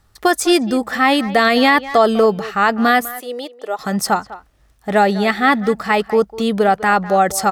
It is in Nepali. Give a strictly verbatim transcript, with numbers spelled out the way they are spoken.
त्यसपछि दुखाइ दायाँ तल्लो भागमा सीमित रहन्छ र यहाँ दुखाइको तीव्रता बढ्छ।